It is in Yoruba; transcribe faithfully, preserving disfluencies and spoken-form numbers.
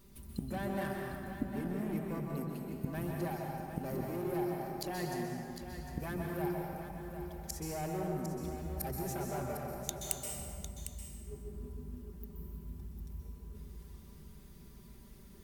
Ghana, Benin Republic, Niger, Liberia, Chad, Gambia, Sierra Leone, Addis Ababa.